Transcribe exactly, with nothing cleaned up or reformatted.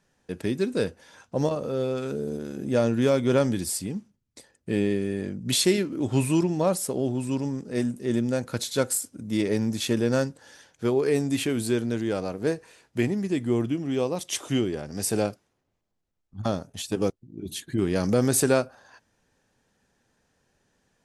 epeydir de. Ama e, yani rüya gören birisiyim. E, bir şey huzurum varsa o huzurum el- elimden kaçacak diye endişelenen ve o endişe üzerine rüyalar ve benim bir de gördüğüm rüyalar çıkıyor yani. Mesela ha işte bak çıkıyor yani ben mesela